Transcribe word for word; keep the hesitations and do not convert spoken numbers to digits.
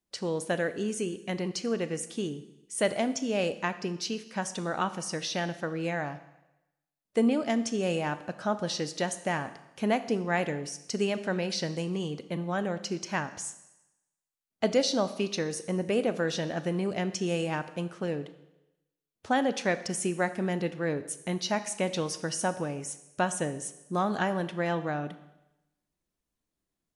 Tools that are easy and intuitive is key, said M T A Acting Chief Customer Officer Shana Ferreira. The new M T A app accomplishes just that, connecting riders to the information they need in one or two taps. Additional features in the beta version of the new M T A app include: plan a trip to see recommended routes and check schedules for subways, buses, Long Island Railroad,